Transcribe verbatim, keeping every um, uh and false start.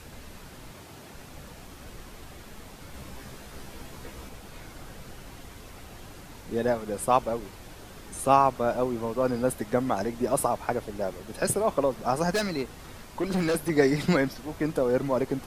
يا لهوي ده صعب قوي. صعبة قوي موضوع ان الناس تتجمع عليك، دي اصعب حاجة في اللعبة. بتحس ان هو خلاص اصل هتعمل ايه؟ كل الناس دي جايين ويمسكوك انت ويرموا عليك انت